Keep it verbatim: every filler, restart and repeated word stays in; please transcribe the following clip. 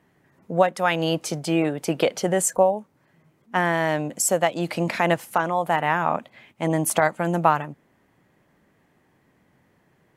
what do I need to do to get to this goal, um, so that you can kind of funnel that out and then start from the bottom.